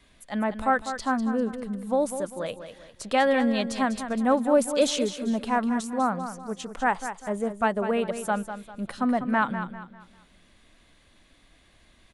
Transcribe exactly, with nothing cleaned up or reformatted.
and my parched tongue moved convulsively together in the attempt, but no voice issued from the cavernous lungs, which were pressed as if by the weight of some incumbent mountain.